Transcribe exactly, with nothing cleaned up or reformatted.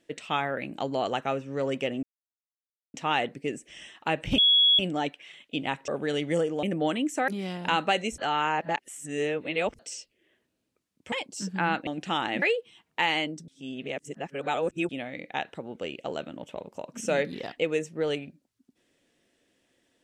tiring a lot. Like I was really getting tired because I've been like inactive for really, really long in the morning. Sorry. Yeah. Uh, by this, uh, that's uh, when I mm-hmm. um, a long time. And he be able to that about you know at probably eleven or twelve o'clock. So yeah. it was really